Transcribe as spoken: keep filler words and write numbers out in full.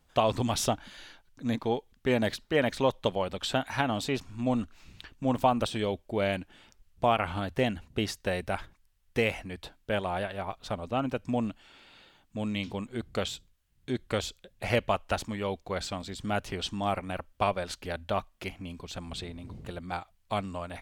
osoittautumassa niin kuin pieneksi, pieneksi lottovoitoksi. Hän on siis mun, mun fantasyjoukkueen parhaiten pisteitä tehnyt pelaaja, ja sanotaan nyt, että mun, mun niin kuin ykkös, ykköshepat tässä mun joukkueessa on siis Matthews, Marner, Pavelski ja Dakki, niin kuin semmosia, niin kuin, kelle mä annoin